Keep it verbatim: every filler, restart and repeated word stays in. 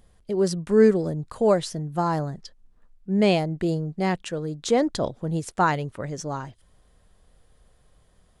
It was brutal and coarse and violent, man being naturally gentle when he's fighting for his life.